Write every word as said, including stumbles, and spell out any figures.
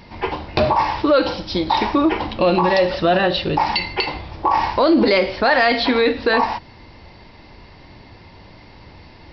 Локти Чичику. Он, блядь, сворачивается. Он, блядь, сворачивается.